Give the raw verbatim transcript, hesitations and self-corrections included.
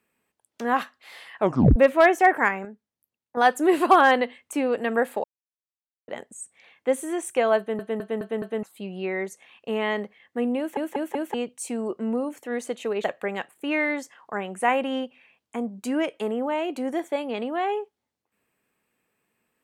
Ah, okay. Before I start crying, let's move on to number four. Confidence. This is a skill I've been been been been been a few years, and my new new new new to move through situations that bring up fears or anxiety and do it anyway. Do the thing anyway.